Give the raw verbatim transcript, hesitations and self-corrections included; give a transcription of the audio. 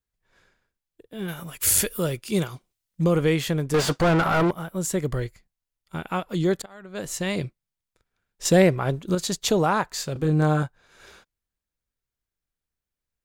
uh, like like you know, motivation and discipline. I'm, I, let's take a break. I, I, you're tired of it? Same, same. I let's just chillax. I've been uh,